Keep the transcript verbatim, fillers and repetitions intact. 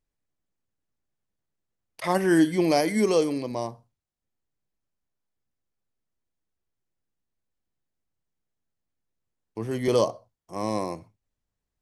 它是用来娱乐用的吗？不是娱乐，嗯，